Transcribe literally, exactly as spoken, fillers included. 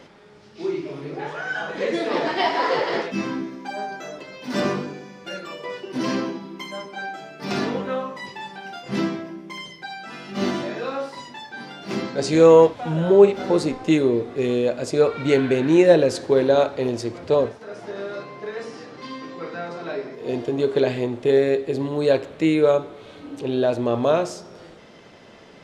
Uy, como digo, esto. Ha sido muy positivo, eh, ha sido bienvenida a la escuela en el sector. He entendido que la gente es muy activa, las mamás